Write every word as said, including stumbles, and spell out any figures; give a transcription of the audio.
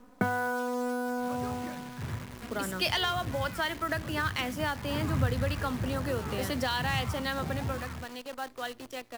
इसके अलावा बहुत सारे प्रोडक्ट यहाँ ऐसे आते हैं जो बड़ी बड़ी कंपनियों के होते हैं। जैसे जारा, एच एंड एम अपने प्रोडक्ट बनने के बाद क्वालिटी चेक